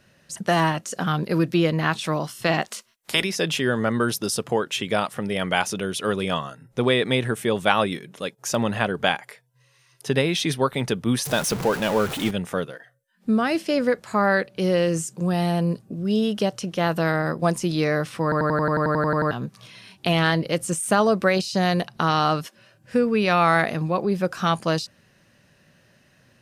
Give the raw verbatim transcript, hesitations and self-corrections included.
that um, it would be a natural fit. Katie said she remembers the support she got from the ambassadors early on, the way it made her feel valued, like someone had her back. Today, she's working to boost that support network even further. My favorite part is when we get together once a year for um, and it's a celebration of who we are and what we've accomplished.